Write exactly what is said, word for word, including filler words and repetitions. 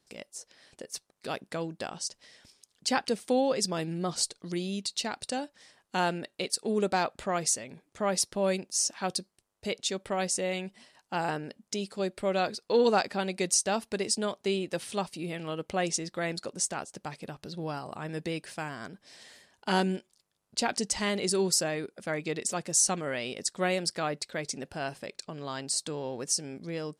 gets, that's like gold dust. Chapter four is my must-read chapter. Um, it's all about pricing, price points, how to pitch your pricing, um, decoy products, all that kind of good stuff. But it's not the the fluff you hear in a lot of places. Graham's got the stats to back it up as well. I'm a big fan. Um, chapter ten is also very good. It's like a summary. It's Graham's guide to creating the perfect online store with some real